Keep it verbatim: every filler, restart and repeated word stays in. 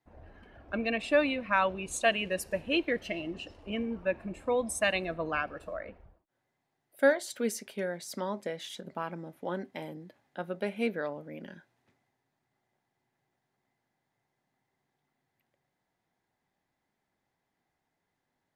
I'm going to show you how we study this behavior change in the controlled setting of a laboratory. First, we secure a small dish to the bottom of one end of a behavioral arena.